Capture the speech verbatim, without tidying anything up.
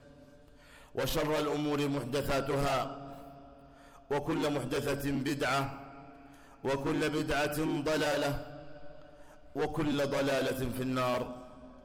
وشر الأمور محدثاتها وكل محدثة بدعة وكل بدعة ضلالة وكل ضلالة في النار.